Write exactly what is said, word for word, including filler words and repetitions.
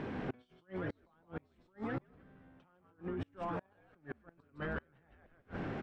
Spring is finally springing. Time for a new straw hat from your friends at American Hat.